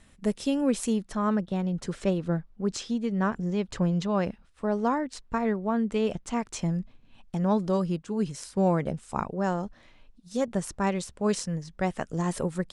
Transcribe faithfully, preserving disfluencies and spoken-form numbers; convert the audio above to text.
The king received Tom again into favor, which he did not live to enjoy, for a large spider one day attacked him, and although he drew his sword and fought well, yet the spider's poisonous breath at last overcame